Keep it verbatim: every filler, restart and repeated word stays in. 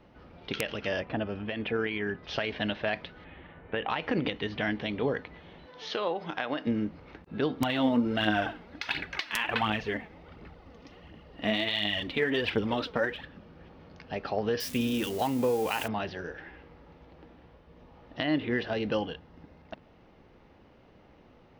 to get like a kind of a venturi or siphon effect. But I couldn't get this darn thing to work. So I went and built my own uh, atomizer. And here it is for the most part. I call this the Longbow Atomizer. And here's how you build it.